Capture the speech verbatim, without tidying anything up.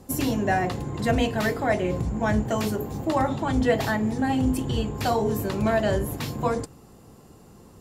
Seeing that Jamaica recorded one thousand four hundred ninety-eight thousand murders for